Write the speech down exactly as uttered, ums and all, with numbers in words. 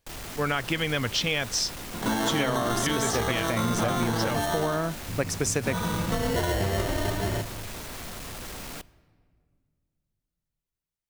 we're not giving them a chance to there are do specific this things that we look so. for, like specific.